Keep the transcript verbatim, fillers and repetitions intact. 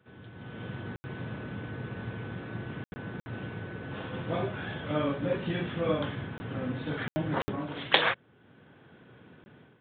Well, uh, let's give uh, uh, Mister